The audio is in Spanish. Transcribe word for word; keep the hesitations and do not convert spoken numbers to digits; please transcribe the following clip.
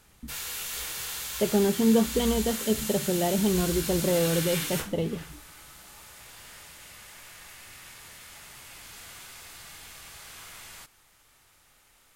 Se conocen dos planetas extrasolares en órbita alrededor de esta estrella.